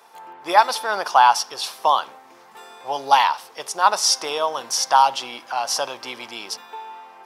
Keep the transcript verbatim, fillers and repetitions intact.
The atmosphere in the class is fun. We'll laugh. It's not a stale and stodgy uh, set of D V Ds.